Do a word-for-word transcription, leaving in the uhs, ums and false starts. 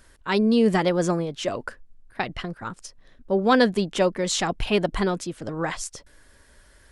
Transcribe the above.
"I knew that it was only a joke," cried Pencroft, "but one of the jokers shall pay the penalty for the rest."